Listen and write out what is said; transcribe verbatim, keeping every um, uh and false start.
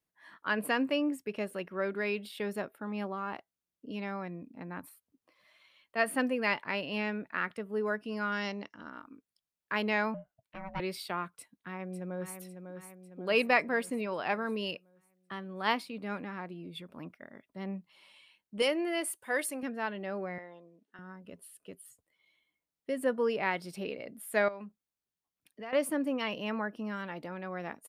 on some things because, like, road rage shows up for me a lot, you know, and and that's that's something that I am actively working on. Um, I know everybody's shocked. I'm the most I'm the most laid back person you'll ever meet unless you don't know how to use your blinker. Then then this person comes out of nowhere and uh, gets gets visibly agitated. So that is something I am working on. I don't know where that's